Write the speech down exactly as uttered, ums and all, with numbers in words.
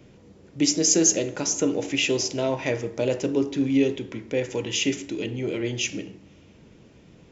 businesses and custom officials now have a palatable two year to prepare for the shift to a new arrangement